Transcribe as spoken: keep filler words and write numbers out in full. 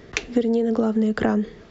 верни на главный экран